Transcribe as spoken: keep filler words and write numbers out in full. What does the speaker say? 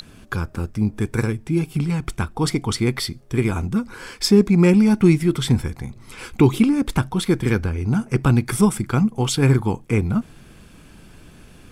κατά την τετραετία χίλια επτακόσια είκοσι έξι τριάντα σε επιμέλεια του ίδιου του συνθέτη. Το χίλια επτακόσια τριάντα ένα επανεκδόθηκαν ως έργο ένα